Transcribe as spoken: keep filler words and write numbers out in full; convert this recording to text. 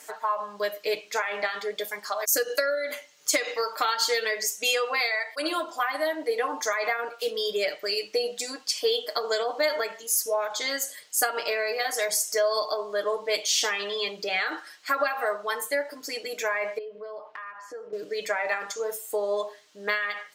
a problem with it drying down to a different color. So third tip or caution, or just be aware, when you apply them, they don't dry down immediately. They do take a little bit, like these swatches, some areas are still a little bit shiny and damp. However, once they're completely dried, they will absolutely dry down to a full matte